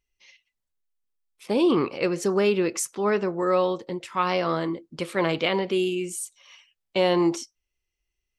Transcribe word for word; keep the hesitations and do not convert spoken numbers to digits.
thing. It was a way to explore the world and try on different identities. And